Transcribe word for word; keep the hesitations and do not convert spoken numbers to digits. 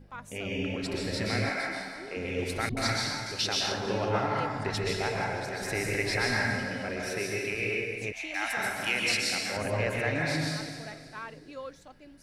Eh, este fin de semana, eh, Lufthansa los apuntó a despegar desde hace tres años. Me parece que eh, también Singapore Airlines